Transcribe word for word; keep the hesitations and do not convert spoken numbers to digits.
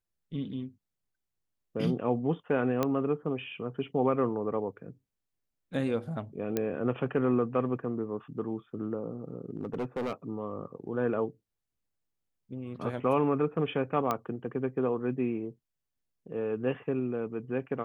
م-م. فاهمني؟ او بص يعني، هو المدرسة مش، ما فيش مبرر انه يضربك يعني. ايوه فاهم. يعني انا فاكر ان الضرب كان بيبقى في دروس ال- المدرسة، لا، ما قليل قوي. م، اصل هو فهمت. المدرسة مش هيتابعك، انت كده كده اوريدي داخل بتذاكر